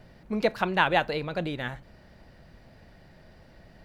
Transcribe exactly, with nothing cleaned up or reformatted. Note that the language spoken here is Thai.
มึงเก็บคำด่าไปด่าตัวเองมันก็ดีนะ